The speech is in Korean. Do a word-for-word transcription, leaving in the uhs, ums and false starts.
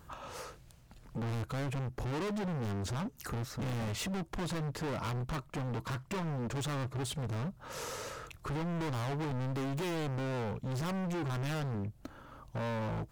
뭐랄까요, 좀 벌어지는 양상? 그렇습니다. 네, 십오 퍼센트 안팎 정도, 각종 조사가 그렇습니다. 그 정도 나오고 있는데, 이게 뭐, 이, 삼 주 가면, 어,